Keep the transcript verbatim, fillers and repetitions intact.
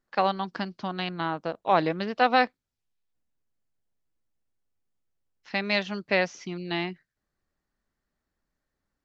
que ela não cantou nem nada. Olha, mas eu estava. Foi mesmo péssimo, né?